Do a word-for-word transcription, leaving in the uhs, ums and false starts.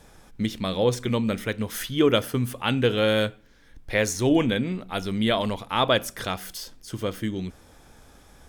mich mal rausgenommen, dann vielleicht noch vier oder fünf andere Personen, also mir auch noch Arbeitskraft zur Verfügung.